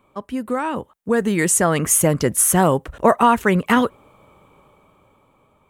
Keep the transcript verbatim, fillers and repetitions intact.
help you grow. Whether you're selling scented soap or offering out